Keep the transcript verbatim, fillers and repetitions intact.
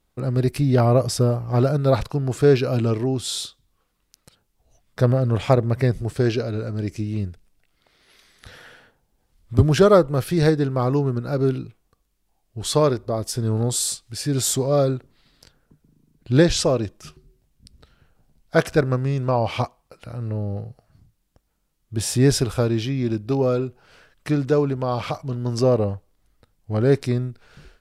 الأمريكية على رأسها، على أن راح تكون مفاجأة للروس كما أنه الحرب ما كانت مفاجأة للأمريكيين. بمجرد ما في هيدي المعلومة من قبل وصارت بعد سنة ونص، بصير السؤال ليش صارت؟ أكتر من مين معه حق، لأنه بالسياسة الخارجية للدول كل دولة معها حق من منظارها، ولكن